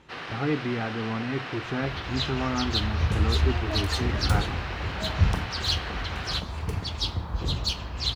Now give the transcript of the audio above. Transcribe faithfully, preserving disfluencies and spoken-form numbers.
های بی‌ادبانه کوچک می‌توانند به مشکلات بزرگتری ختم کنند.